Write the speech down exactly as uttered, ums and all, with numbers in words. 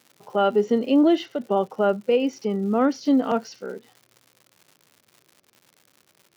Club is an English football club based in Marston, Oxford.